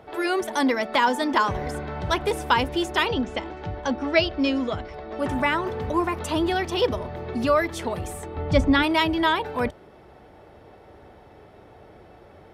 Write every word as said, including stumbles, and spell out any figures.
Rooms under one thousand dollars, like this five-piece dining set. A great new look with round or rectangular table. Your choice. Just nine ninety-nine or